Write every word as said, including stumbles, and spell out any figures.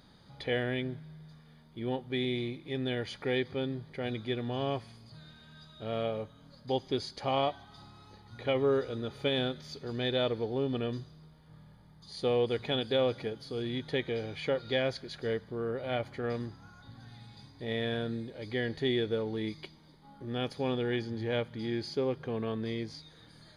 tearing. You won't be in there scraping, trying to get them off. Uh, both this top cover and the fence are made out of aluminum, so they're kind of delicate. So you take a sharp gasket scraper after them, and I guarantee you they'll leak. And that's one of the reasons you have to use silicone on these.